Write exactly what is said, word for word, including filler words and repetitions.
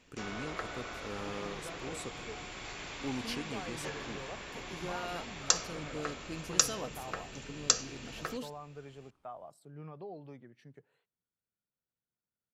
применил этот э, способ улучшения веса кур. Я хотел бы поинтересоваться, как понимают наши слушатели.